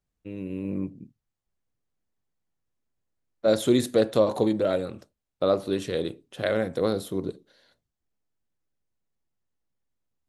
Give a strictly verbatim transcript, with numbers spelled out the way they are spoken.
Mm, adesso rispetto a Kobe Bryant, dall'alto dei cieli. Cioè, veramente, cose assurde.